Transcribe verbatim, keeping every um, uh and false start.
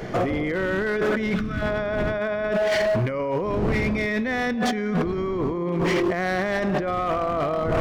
The earth be glad, knowing an end to gloom and dark.